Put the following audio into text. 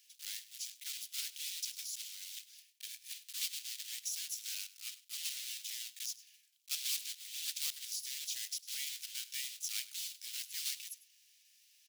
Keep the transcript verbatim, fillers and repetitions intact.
right, which it comes back into the soil, and, and probably to make sense of that, I'm, I'm going to read you, because I loved it. When you were talking to the students, you explained the methane cycle, and I feel like it's,